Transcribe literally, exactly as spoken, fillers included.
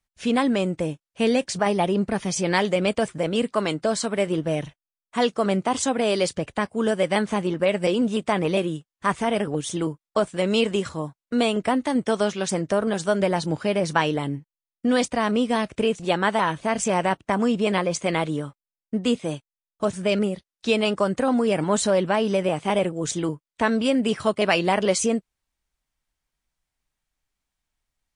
Finalmente, el ex bailarín profesional de Method Demir comentó sobre Dilber. Al comentar sobre el espectáculo de danza Dilber de Ingi Taneleri, Azar Erguslu, Özdemir dijo: "Me encantan todos los entornos donde las mujeres bailan. Nuestra amiga actriz llamada Azar se adapta muy bien al escenario", dice. Özdemir, quien encontró muy hermoso el baile de Azar Erguslu, también dijo que bailar le siente